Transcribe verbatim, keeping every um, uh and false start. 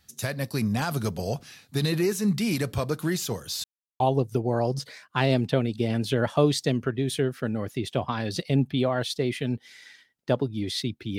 technically navigable, then it is indeed a public resource. All of the worlds. I am Tony Ganser, host and producer for Northeast Ohio's N P R station, W C P